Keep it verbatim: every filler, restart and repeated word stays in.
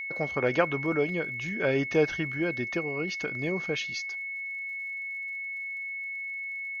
contre la guerre de Bologne du a été attribué à des terroristes néofascistes.